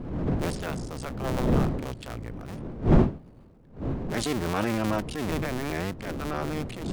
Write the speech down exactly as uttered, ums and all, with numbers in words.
Basta sa sa kalamaပြောချခဲ့ပါတယ်။လက်ရှိမြန်မာနိုင်ငံမှာဖြစ်နေတဲ့နိုင်ငံရေးပြဿနာတွေဖြစ်